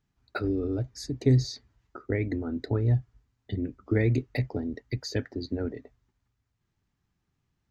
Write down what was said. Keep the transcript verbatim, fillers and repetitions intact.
Alexakis, Craig Montoya, and Greg Eklund, except as noted.